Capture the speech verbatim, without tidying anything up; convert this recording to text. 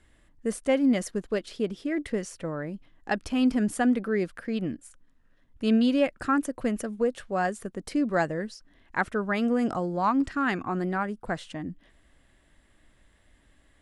The steadiness with which he adhered to his story obtained him some degree of credence, the immediate consequence of which was that the two brothers, after wrangling a long time on the naughty question,